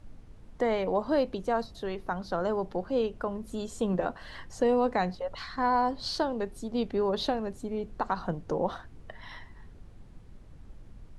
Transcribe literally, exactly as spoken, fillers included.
对，我会比较属于防守类，我不会攻击性的，所以我感觉他胜的几率比我胜的几率大很多。